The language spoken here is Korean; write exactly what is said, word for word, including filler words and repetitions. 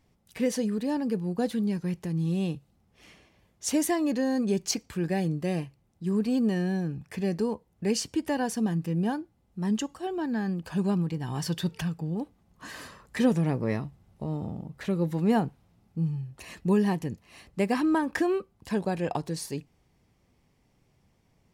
그래서 요리하는 게 뭐가 좋냐고 했더니 세상 일은 예측 불가인데 요리는 그래도 레시피 따라서 만들면 만족할 만한 결과물이 나와서 좋다고 그러더라고요. 어, 그러고 보면 음, 뭘 하든 내가 한 만큼 결과를 얻을 수 있,